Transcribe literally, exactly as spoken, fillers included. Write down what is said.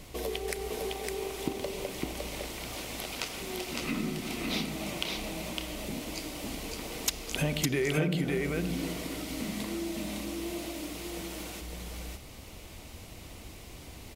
Thank you, David. Thank you, David.